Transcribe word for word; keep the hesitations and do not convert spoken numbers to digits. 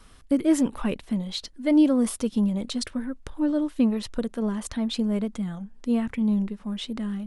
It isn't quite finished. The needle is sticking in it just where her poor little fingers put it the last time she laid it down, the afternoon before she died.